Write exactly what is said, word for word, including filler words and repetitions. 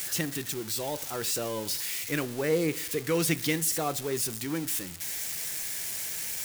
tempted to exalt ourselves in a way that goes against God's ways of doing things.